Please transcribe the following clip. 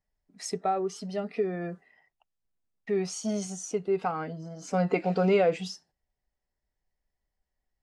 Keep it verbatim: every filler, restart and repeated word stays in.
C'est pas aussi bien que que si c'était enfin, ils s'en étaient cantonnés à juste